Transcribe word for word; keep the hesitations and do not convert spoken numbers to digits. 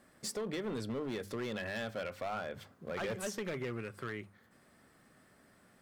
Still giving this movie a three and a half out of five. Like I, I think I gave it a three.